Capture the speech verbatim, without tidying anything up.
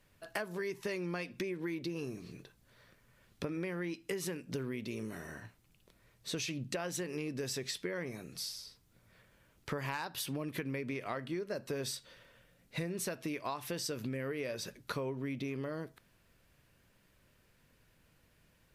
everything might be redeemed. But Mary isn't the Redeemer, so she doesn't need this experience. Perhaps one could maybe argue that this hints at the office of Mary as co-Redeemer.